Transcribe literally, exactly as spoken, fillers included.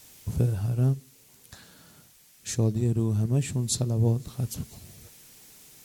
حرم شادی رو همشون صلوات ختم کن.